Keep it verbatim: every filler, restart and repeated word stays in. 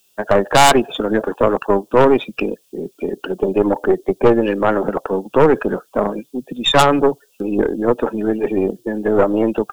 Calcar y que se lo había prestado a los productores y que, que pretendemos que, que queden en manos de los productores que los estaban utilizando y, y otros niveles de, de endeudamiento